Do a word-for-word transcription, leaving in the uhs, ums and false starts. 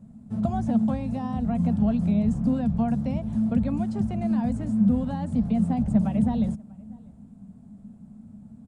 ¿Cómo se juega el racquetball, que es tu deporte? Porque muchos tienen a veces dudas y piensan que se parece al